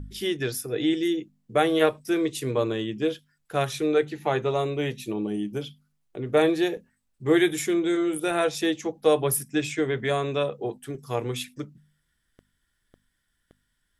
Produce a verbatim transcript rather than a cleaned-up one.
iyidir Sıla. İyiliği ben yaptığım için bana iyidir. Karşımdaki faydalandığı için ona iyidir. Hani bence böyle düşündüğümüzde her şey çok daha basitleşiyor ve bir anda o tüm karmaşıklık